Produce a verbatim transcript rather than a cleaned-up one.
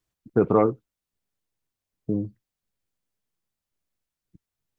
Petróleo, sim.